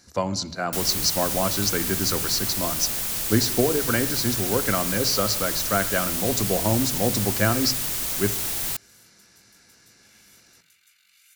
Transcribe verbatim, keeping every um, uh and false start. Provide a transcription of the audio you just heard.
phones and tablets and smartwatches. They did this over six months. At least four different agencies were working on this. Suspects tracked down in multiple homes, multiple counties, with